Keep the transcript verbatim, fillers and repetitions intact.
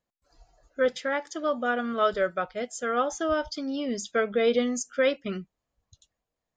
Retractable bottom loader buckets are also often used for grading and scraping.